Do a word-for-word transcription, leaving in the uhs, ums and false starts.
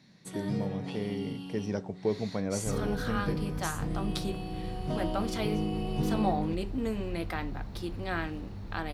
คือ mamá que que si la puedo acompañar a hacer ค่อน algo ข้าง urgente ที่จะต้องคิดเหมือนต้องใช้สมองนิดนึงในการแบบคิดงานอะไร